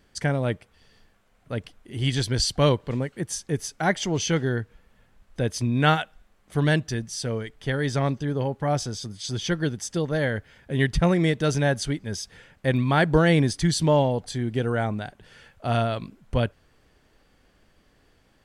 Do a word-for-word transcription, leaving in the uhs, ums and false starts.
It's kind of like like he just misspoke, but I'm like, it's it's actual sugar that's not fermented, so it carries on through the whole process. So it's the sugar that's still there, and you're telling me it doesn't add sweetness, and my brain is too small to get around that. Um, but